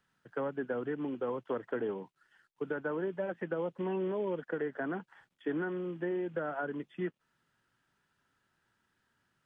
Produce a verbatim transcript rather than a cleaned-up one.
کله د دورې موږ دعوت ورکړی وو خو د دورې داسې دعوت موږ نه ورکړی کنه چې نن د آرمي چیف